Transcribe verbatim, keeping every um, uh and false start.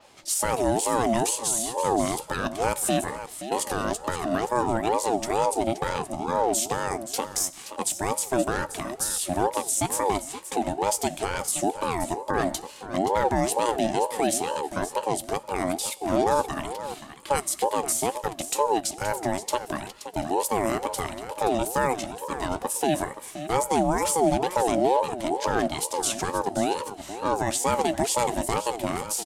Settlers are nuisance, always bad cat fever. It goes by the river rings and transmitted by the rural style chicks. It spreads from bad cats, who don't get syphilis, to domestic cats who are the burnt. And the numbers may be increasing because those pet parents will learn about it. Cats can get sick up to two weeks after a tick bite. They lose their appetite, become lethargic, and develop a fever. As they worsen, they become anemic and jaundiced and struggle to breathe. Over seventy percent of African cats